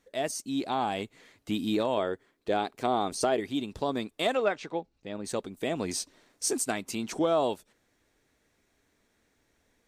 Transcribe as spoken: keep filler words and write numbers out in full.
S E I D E R dot com. Sider Heating, Plumbing, and Electrical. Families helping families since nineteen twelve.